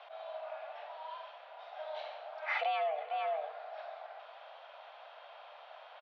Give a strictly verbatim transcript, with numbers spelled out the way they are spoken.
Хрены, хрены.